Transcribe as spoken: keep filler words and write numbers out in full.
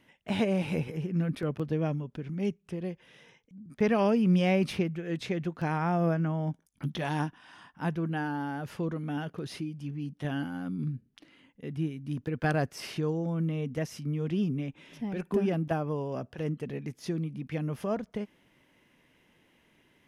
Eh, non ce lo potevamo permettere, però i miei ci, edu- ci educavano già ad una forma così di vita, di, di preparazione da signorine, certo. Per cui andavo a prendere lezioni di pianoforte